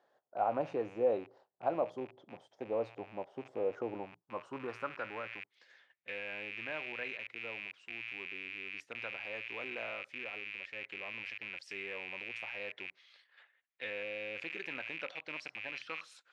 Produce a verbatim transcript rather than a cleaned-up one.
آآ ماشية إزاي؟ هل مبسوط؟ مبسوط في جوازته، مبسوط في شغله، مبسوط بيستمتع بوقته، آآ دماغه رايقة كده ومبسوط وبي بيستمتع بحياته والّا في عنده مشاكل وعنده مشاكل نفسية ومضغوط في حياته؟ آآ فكرة إنّك أنت تحُط نَفْسك مكان الشخص